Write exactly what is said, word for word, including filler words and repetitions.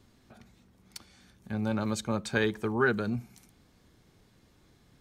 And then I'm just going to take the ribbon